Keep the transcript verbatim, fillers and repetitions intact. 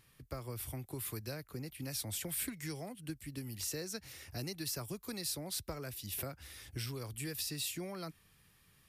par Franco Foda connaît une ascension fulgurante depuis deux mille seize, année de sa reconnaissance par la FIFA. Joueur du F C Sion,